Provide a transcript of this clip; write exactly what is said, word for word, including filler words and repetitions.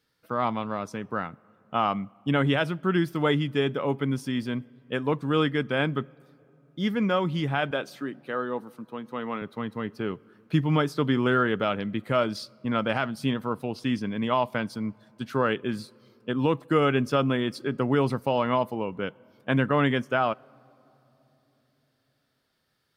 for Amon-Ra Saint Brown. Um, you know, he hasn't produced the way he did to open the season. It looked really good then, but even though he had that streak carry over from twenty twenty-one to twenty twenty-two, people might still be leery about him because, you know, they haven't seen it for a full season. And the offense in Detroit is, it looked good, and suddenly it's it, the wheels are falling off a little bit. And they're going against Dallas.